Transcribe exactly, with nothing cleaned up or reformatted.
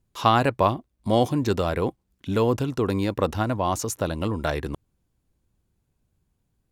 ഹാരപ്പ, മോഹൻജൊദാരോ, ലോഥൽ തുടങ്ങിയ പ്രധാന വാസസ്ഥലങ്ങൾ ഉണ്ടായിരുന്നു.